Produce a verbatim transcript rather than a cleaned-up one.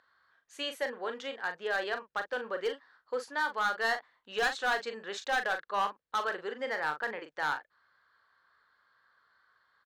Season ஒன்றின் அத்தியாயம் பத்தொன்பதில் ஹுஸ்னாவாக யஷ்ராஜின் ரிஷ்டா டாட் காம் அவர் விருந்தினராக நடித்தார்.